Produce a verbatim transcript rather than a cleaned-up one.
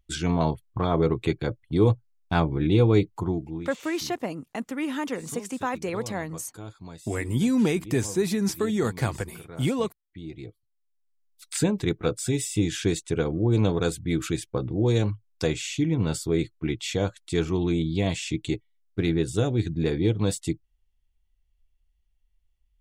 сжимал в правой руке копье, а в левой круглый щит. For free shipping and three hundred sixty-five day returns. When you make decisions for your company, you look... В центре процессии шестеро воинов, разбившись подвое, тащили на своих плечах тяжелые ящики, привязав их для верности